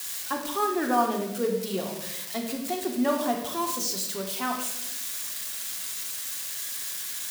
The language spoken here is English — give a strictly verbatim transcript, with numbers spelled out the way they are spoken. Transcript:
I pondered on it a good deal, and could think of no hypothesis to account